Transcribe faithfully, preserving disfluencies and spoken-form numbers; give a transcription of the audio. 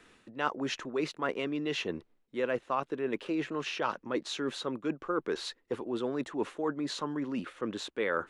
did not wish to waste my ammunition, yet I thought that an occasional shot might serve some good purpose if it was only to afford me some relief from despair.